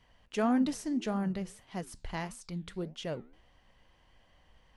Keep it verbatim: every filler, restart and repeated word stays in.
Jaundice and jaundice has passed into a joke.